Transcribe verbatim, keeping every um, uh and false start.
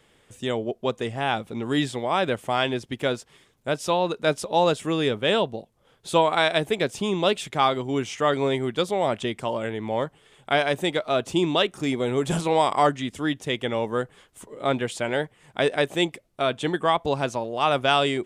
you know, what they have. And the reason why they're fine is because that's all that, that's all that's really available. So I, I think a team like Chicago, who is struggling, who doesn't want Jay Cutler anymore, I, I think a, a team like Cleveland, who doesn't want R G three taken over for, under center, I, I think uh, Jimmy Garoppolo has a lot of value